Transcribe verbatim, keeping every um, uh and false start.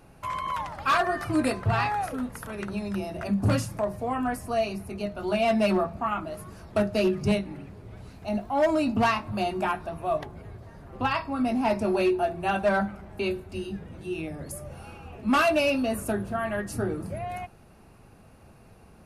I recruited black troops for the Union and pushed for former slaves to get the land they were promised, but they didn't. And only black men got the vote. Black women had to wait another fifty years. My name is Sojourner Truth.